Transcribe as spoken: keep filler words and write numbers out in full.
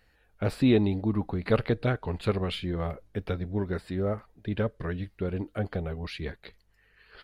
Hazien inguruko ikerketa, kontserbazioa eta dibulgazioa dira proiektuaren hanka nagusiak.